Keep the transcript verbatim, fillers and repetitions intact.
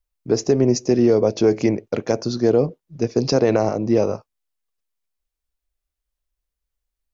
Beste ministerio batzuekin erkatuz gero, defentsarena handia da.